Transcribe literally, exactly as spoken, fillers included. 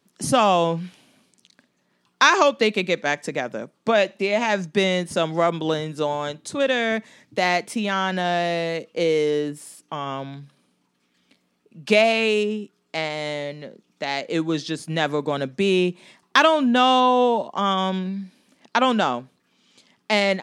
So I hope they could get back together. But there have been some rumblings on Twitter that Tiana is um, gay and that it was just never going to be. I don't know. Um, I don't know. And